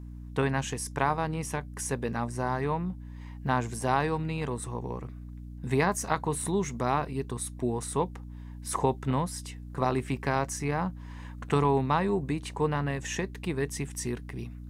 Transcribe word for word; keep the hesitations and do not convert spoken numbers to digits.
To je naše správanie sa k sebe navzájom, náš vzájomný rozhovor. Viac ako služba je to spôsob, schopnosť, kvalifikácia, ktorou majú byť konané všetky veci v cirkvi.